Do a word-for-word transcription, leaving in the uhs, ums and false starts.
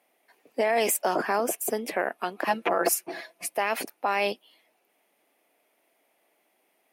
There is a health center on campus, staffed by